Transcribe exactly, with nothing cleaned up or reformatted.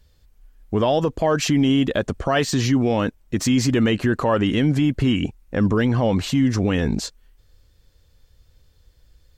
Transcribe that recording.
With all the parts you need at the prices you want, it's easy to make your car the M V P and bring home huge wins.